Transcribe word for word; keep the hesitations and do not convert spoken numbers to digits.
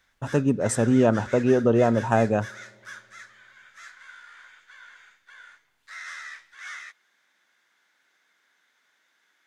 محتاج يبقى سريع، محتاج يقدر يعمل حاجة.